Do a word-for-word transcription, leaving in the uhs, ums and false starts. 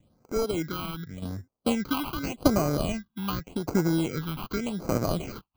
Really did. In case you're not familiar, MyQTV is a streaming service